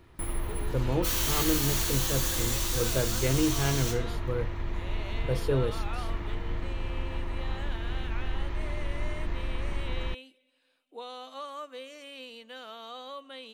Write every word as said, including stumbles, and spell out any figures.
The most common misconception was that Jenny Hannovers were bacillists.